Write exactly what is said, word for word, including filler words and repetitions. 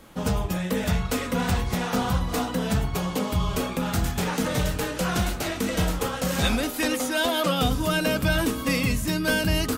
مثل ساره ولا به في زمنك